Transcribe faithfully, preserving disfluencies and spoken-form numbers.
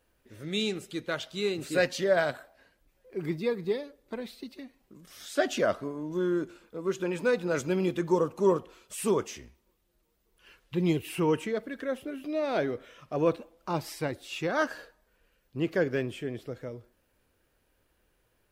В Минске, Ташкенте. В Сочах. Где-где, простите? В Сочах. Вы, вы что, не знаете наш знаменитый город-курорт Сочи? Да нет, Сочи я прекрасно знаю. А вот о Сочах никогда ничего не слыхал.